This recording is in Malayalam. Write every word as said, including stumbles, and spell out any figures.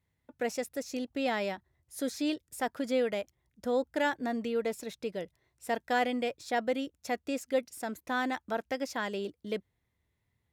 പ്രശസ്ത ശില്പിയായ സുശീൽ സഖുജയുടെ ധോക്ര നന്ദിയുടെ സൃഷ്ടികൾ സർക്കാരിന്റെ ശബരി ഛത്തീസ്ഗഡ് സംസ്ഥാന വർത്തകശാലയിൽ ലഭ്യമാണ്.